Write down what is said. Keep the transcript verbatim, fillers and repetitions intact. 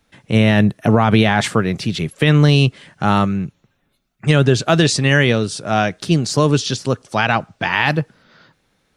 and Robbie Ashford and T J Finley. Um, you know, there's other scenarios. Uh, Keaton Slovis just looked flat out bad.